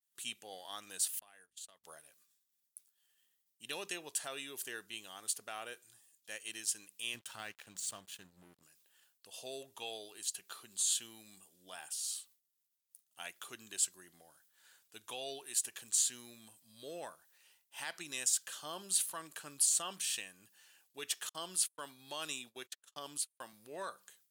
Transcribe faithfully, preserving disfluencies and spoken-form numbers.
people on this Fire subreddit. You know what they will tell you if they're being honest about it? That it is an anti-consumption movement. The whole goal is to consume less. I couldn't disagree more. The goal is to consume more. Happiness comes from consumption, which comes from money, which comes from work.